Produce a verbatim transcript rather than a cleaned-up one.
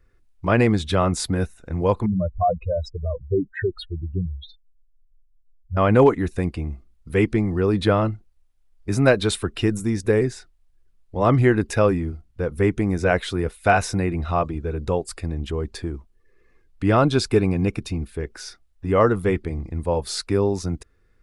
My name is John Smith, and welcome to my podcast about vape tricks for beginners. Now, I know what you're thinking. Vaping, really, John? Isn't that just for kids these days? Well, I'm here to tell you that vaping is actually a fascinating hobby that adults can enjoy too. Beyond just getting a nicotine fix, the art of vaping involves skills and